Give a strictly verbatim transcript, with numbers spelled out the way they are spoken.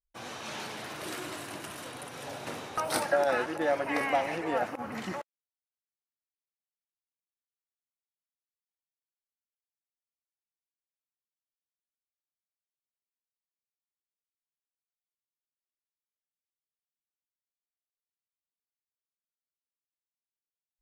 ใช่พี่เบียร์มายืนบังให้พี่เบียร์